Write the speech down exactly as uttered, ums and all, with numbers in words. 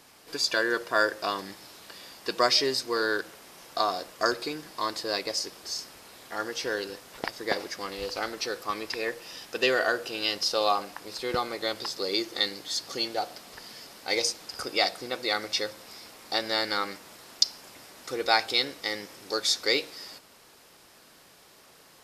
The starter apart, um, the brushes were uh, arcing onto, I guess it's armature, or the, I forget which one it is, armature or commutator, but they were arcing, and so um, we threw it on my grandpa's lathe and just cleaned up, I guess, cl yeah, cleaned up the armature, and then um, put it back in, and works great.